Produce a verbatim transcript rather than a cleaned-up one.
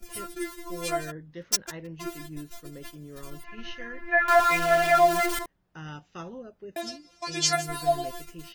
tips for different items you could use for making your own t-shirt. And uh, follow up with me and we're going to make a t-shirt.